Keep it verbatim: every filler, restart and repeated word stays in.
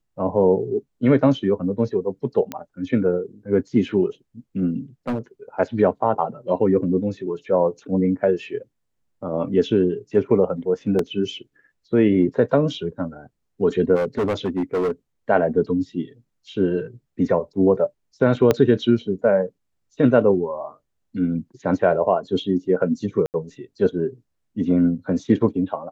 然后因为当时有很多东西我都不懂嘛，腾讯的那个技术，嗯，当还是比较发达的，然后有很多东西我需要从零开始学，呃，也是接触了很多新的知识，所以在当时看来，我觉得这段时期给我带来的东西是比较多的。虽然说这些知识在现在的我，嗯，想起来的话，就是一些很基础的东西，就是已经很稀疏平常了。